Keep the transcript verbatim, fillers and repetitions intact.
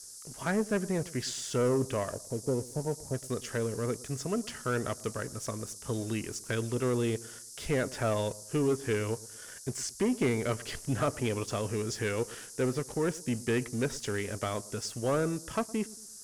why does everything have to be so dark? Like, there were several points in the trailer where, like, can someone turn up the brightness on this, please? I literally can't tell who is who. And speaking of not being able to tell who is who, there was, of course, the big mystery about this one puffy